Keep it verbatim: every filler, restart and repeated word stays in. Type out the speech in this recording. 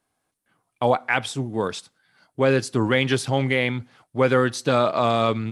Our absolute worst. Whether it's the Rangers home game, whether it's the um,